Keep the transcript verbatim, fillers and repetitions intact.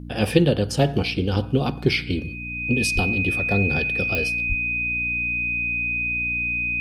Der Erfinder der Zeitmaschine hat nur abgeschrieben und ist dann in die Vergangenheit gereist.